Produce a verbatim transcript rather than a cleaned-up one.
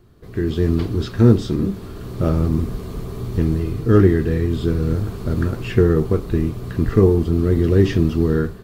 In Wisconsin, um, in the earlier days, uh, I'm not sure what the controls and regulations were.